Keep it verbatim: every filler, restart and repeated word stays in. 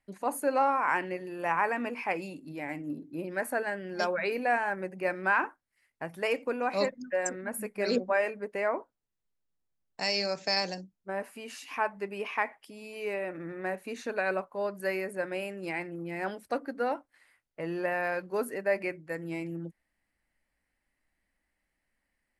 منفصلة عن العالم الحقيقي. يعني يعني مثلا لو ايوه. عيلة متجمعة هتلاقي كل هو واحد ماسك ايه. الموبايل بتاعه، ايوه فعلا. ما فيش حد بيحكي، ما فيش العلاقات زي زمان. يعني يعني أنا مفتقدة الجزء ده جدا يعني.